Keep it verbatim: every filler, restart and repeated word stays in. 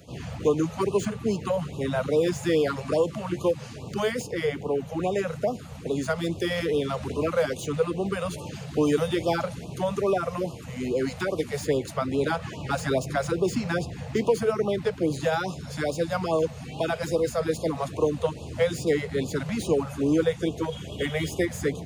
donde un cortocircuito en las redes de alumbrado público pues eh, provocó una alerta. Precisamente en la oportuna reacción de los bomberos pudieron llegar, controlarlo y evitar de que se expandiera hacia las casas vecinas, y posteriormente pues ya se hace el llamado para que se restablezca lo más pronto el, el servicio o el fluido eléctrico en este sector.